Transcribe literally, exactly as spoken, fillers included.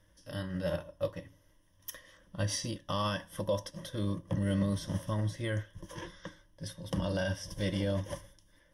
And uh, okay, I see I forgot to remove some phones here. This was my last video.